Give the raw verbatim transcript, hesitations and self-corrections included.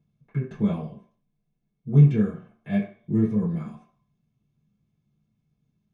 to twelve. Winter at Rivermouth.